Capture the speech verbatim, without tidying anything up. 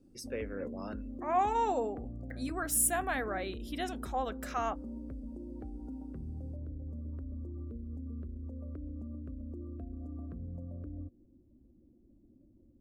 His favorite one. Oh! You were semi-right. He doesn't call the cop.